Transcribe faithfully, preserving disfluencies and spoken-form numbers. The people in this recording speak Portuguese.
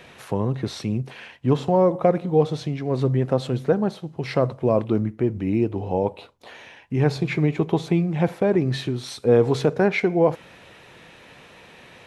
funk, assim. E eu sou um cara que gosta, assim, de umas ambientações até mais puxado pro lado do M P B, do rock. E recentemente eu tô sem referências. É, você até chegou a